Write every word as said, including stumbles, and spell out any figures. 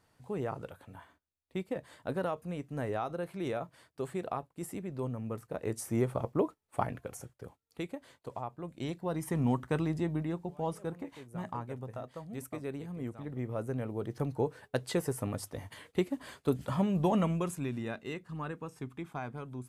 को याद रखना है, ठीक है। अगर आपने इतना याद रख लिया तो फिर आप किसी भी दो नंबर्स का एच सी एफ आप लोग फाइंड कर सकते हो, ठीक है। तो आप लोग एक बार इसे नोट कर लीजिए वीडियो को पॉज करके, मैं आगे बताता हूँ जिसके जरिए हम यूक्लिड विभाजन एल्गोरिथम को अच्छे से समझते हैं, ठीक है। तो हम दो नंबर्स ले लिया, एक हमारे पास पचपन है और दूसरा